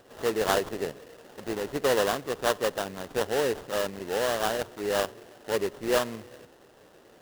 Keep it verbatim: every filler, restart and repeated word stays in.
für die Reisenden. Und die Südtiroler Landwirtschaft hat ein so hohes äh, Niveau erreicht, wir produzieren